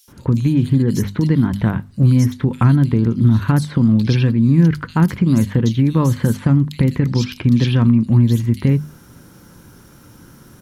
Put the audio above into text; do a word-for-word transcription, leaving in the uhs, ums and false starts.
Oko dvije hiljade studenata u mjestu Annandale na Hudsonu u državi New York aktivno je sarađivao sa Sankt Peterburškim državnim univerzitetom